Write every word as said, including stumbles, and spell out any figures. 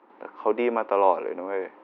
แต่เขาดีมาตลอดเลยนะเว้ย